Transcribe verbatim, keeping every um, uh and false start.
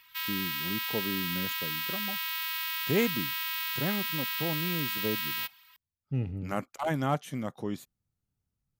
ti likovi nešto igramo, tebi trenutno to nije izvedivo. Mm-hmm. Na taj način na koji si